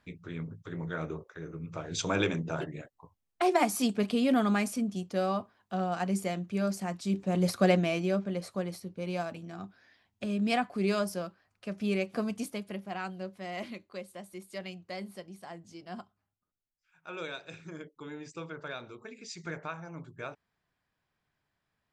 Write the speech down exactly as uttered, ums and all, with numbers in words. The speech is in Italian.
in primo, in primo grado, credo, mi pare. Insomma, elementari, ecco. Eh beh sì, perché io non ho mai sentito, uhm, ad esempio, saggi per le scuole medie o per le scuole superiori, no, e mi era curioso capire come ti stai preparando per questa sessione intensa di saggi, no? Allora, come mi sto preparando? Quelli che si preparano più che altro